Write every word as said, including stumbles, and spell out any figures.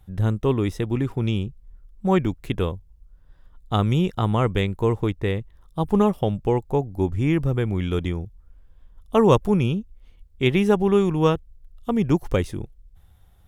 সিদ্ধান্ত লৈছে বুলি শুনি মই দুঃখিত। আমি আমাৰ বেংকৰ সৈতে আপোনাৰ সম্পৰ্কক গভীৰভাৱে মূল্য দিওঁ, আৰু আপুনি এৰি যাবলৈ ওলোৱাত আমি দুখ পাইছোঁ।